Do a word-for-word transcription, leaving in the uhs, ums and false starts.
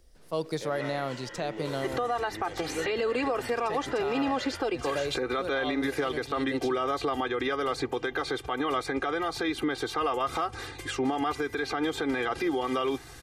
Focus right now and just tap in on... Todas las partes. El Euribor cierra agosto en mínimos históricos. Se trata del índice al que están vinculadas la mayoría de las hipotecas españolas. Encadena seis meses a la baja y suma más de tres años en negativo. Andaluz